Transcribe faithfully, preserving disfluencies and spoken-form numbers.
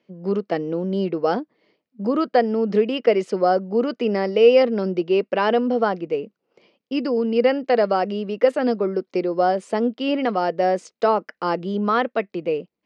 ಗುರುತನ್ನು ನೀಡುವ, ಗುರುತನ್ನು ದೃಢೀಕರಿಸುವ ಗುರುತಿನ ಲೇಯರ್ನೊಂದಿಗೆ ಪ್ರಾರಂಭವಾಗಿದೆ. ಇದು ನಿರಂತರವಾಗಿ ವಿಕಸನಗೊಳ್ಳುತ್ತಿರುವ ಸಂಕೀರ್ಣವಾದ ಸ್ಟಾಕ್ ಆಗಿ ಮಾರ್ಪಟ್ಟಿದೆ.